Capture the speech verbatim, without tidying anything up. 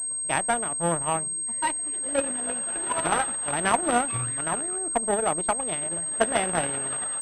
Cải tán nào thua thôi. Ly là ly. Đó, lại nóng nữa. Mà nóng không thua cái lò vi sóng ở nhà em. Tính em thì